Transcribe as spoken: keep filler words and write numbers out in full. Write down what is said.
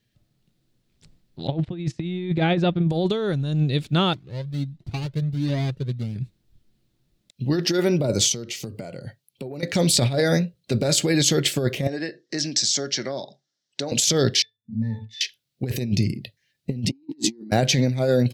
We'll hopefully see you guys up in Boulder, and then if not, I'll be talking to you after the game. We're driven by the search for better. But when it comes to hiring, the best way to search for a candidate isn't to search at all. Don't search, match with Indeed. Indeed is your matching and hiring